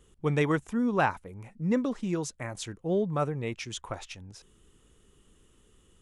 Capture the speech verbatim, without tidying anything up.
When they were through laughing, Nimbleheels answered Old Mother Nature's questions.